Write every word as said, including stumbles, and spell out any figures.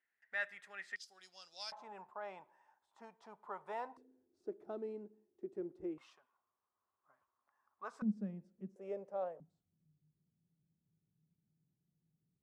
Matthew twenty-six forty-one, watching and praying to, to prevent succumbing to temptation. Right. Listen, saints, it's the end times.